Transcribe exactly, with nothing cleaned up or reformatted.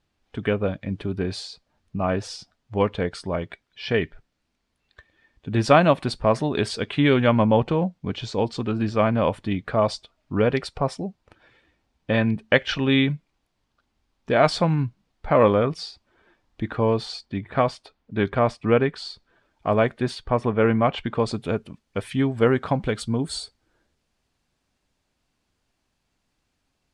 together into this nice vortex-like shape. The designer of this puzzle is Akio Yamamoto, which is also the designer of the cast Radix puzzle. And actually there are some parallels, because the cast the cast Radix, I like this puzzle very much because it had a few very complex moves.